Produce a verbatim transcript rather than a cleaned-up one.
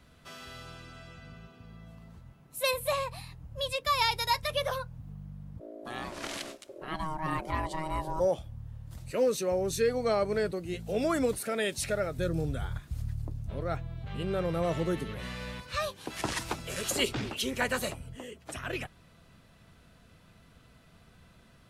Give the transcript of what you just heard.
先生、短い間だったけど。あの俺は諦めちゃいねえぞ。教師は教え子が危ねえ時、思いもつかねえ力が出るもんだ。ほら、みんなの名はほどいてくれ。はい。永吉、金塊出せ。誰が